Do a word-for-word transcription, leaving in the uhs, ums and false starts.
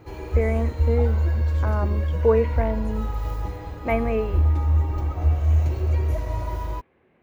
experiences, um, boyfriends, mainly